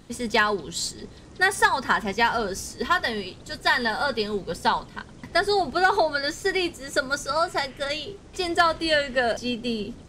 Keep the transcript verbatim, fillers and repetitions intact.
是加五十，那哨塔才加二十，它等于就占了二点五个哨塔。但是我不知道我们的势力值什么时候才可以建造第二个基地。